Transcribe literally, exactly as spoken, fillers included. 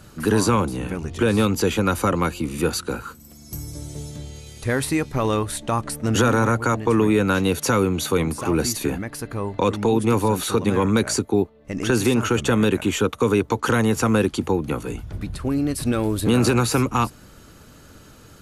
Gryzonie, pleniące się na farmach i w wioskach. Jararaca poluje na nie w całym swoim królestwie. Od południowo-wschodniego Meksyku przez większość Ameryki Środkowej po kraniec Ameryki Południowej. Między nosem a